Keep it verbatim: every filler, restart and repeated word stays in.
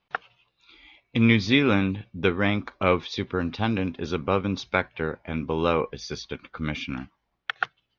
In New Zealand, the rank of Superintendent is above Inspector and below Assistant Commissioner.